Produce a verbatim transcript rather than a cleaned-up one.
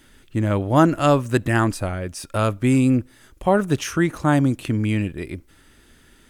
You know, one of the downsides of being part of the tree climbing community